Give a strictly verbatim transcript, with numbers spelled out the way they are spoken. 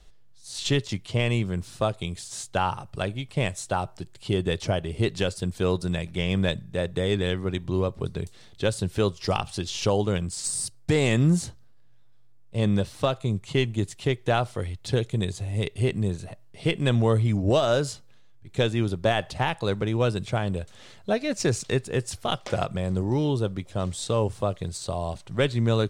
shit you can't even fucking stop. Like, you can't stop the kid that tried to hit Justin Fields in that game that, that day that everybody blew up with. The Justin Fields drops his shoulder and spins, and the fucking kid gets kicked out for taking his hitting his hitting him where he was because he was a bad tackler, but he wasn't trying to. Like, it's just it's it's fucked up, man. The rules have become so fucking soft. Reggie Miller